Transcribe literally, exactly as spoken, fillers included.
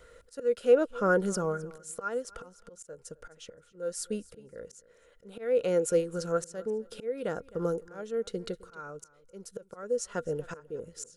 So there came upon his arm the slightest possible sense of pressure from those sweet fingers, and Harry Annesley was on a sudden carried up among azure-tinted clouds into the farthest heaven of happiness.